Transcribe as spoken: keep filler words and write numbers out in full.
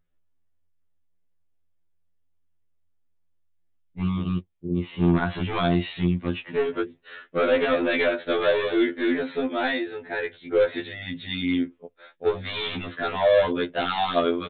Sim, sim, sim, massa demais, sim, pode crer. Pode... Pô, legal, legal. Então, vai, eu, eu já sou mais um cara que gosta de, de ouvir música nova e tal.